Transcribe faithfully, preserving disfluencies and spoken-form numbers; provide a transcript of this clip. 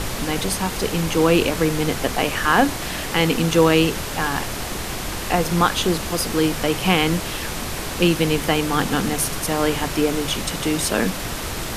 And they just have to enjoy every minute that they have and enjoy uh, as much as possibly they can, even if they might not necessarily have the energy to do so.